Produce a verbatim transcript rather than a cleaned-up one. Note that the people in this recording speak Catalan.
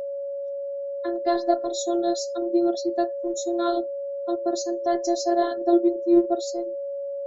En cas de persones amb diversitat funcional, el percentatge serà del vint-i-u per cent.